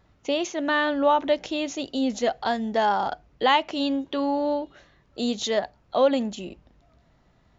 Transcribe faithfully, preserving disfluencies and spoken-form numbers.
This man robbed kids is and like into is orange.